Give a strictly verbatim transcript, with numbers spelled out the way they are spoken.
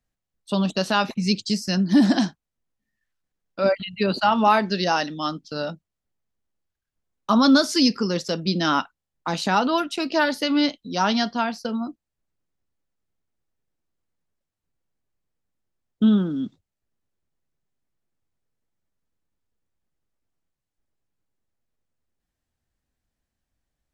Sonuçta sen fizikçisin. Öyle diyorsan vardır yani mantığı. Ama nasıl yıkılırsa bina aşağı doğru çökerse mi, yan yatarsa mı? Hmm.